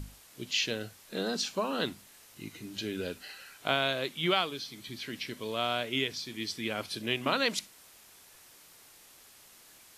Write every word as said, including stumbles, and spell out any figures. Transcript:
which uh, yeah, that's fine. You can do that. Uh, you are listening to three R R R. Yes, it is the afternoon. My name's